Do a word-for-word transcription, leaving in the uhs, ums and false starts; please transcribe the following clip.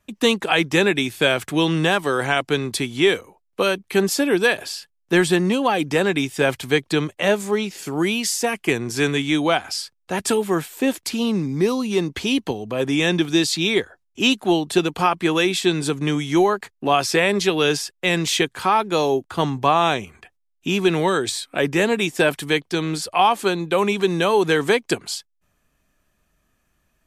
Think identity theft will never happen to you. But consider this. There's a new identity theft victim every three seconds in the U S. That's over fifteen million people by the end of this year, equal to the populations of New York, Los Angeles, and Chicago combined. Even worse, identity theft victims often don't even know they're victims.